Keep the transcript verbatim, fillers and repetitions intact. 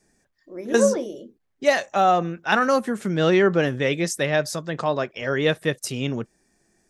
Really? Yeah. Um, I don't know if you're familiar, but in Vegas, they have something called like Area fifteen, which